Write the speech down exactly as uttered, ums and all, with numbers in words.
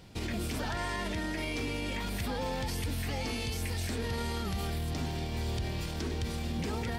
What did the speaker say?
And finally I'm forced to face the truth. No matter